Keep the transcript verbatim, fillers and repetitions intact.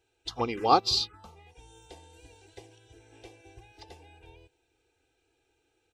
twenty watts.